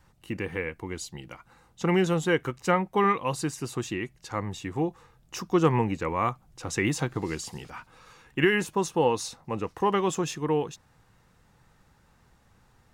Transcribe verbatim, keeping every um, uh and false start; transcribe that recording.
기대해 보겠습니다. 손흥민 선수의 극장골 어시스트 소식 잠시 후 축구 전문 기자와 자세히 살펴보겠습니다. 일요일 스포츠 스포츠 먼저 프로배구 소식으로